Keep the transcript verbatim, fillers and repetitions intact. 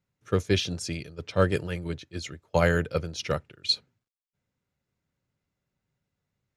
Proficiency in the target language is required of instructors.